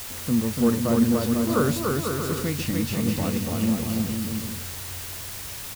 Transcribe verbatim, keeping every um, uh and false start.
From forty-five minutes first, which may change on the body.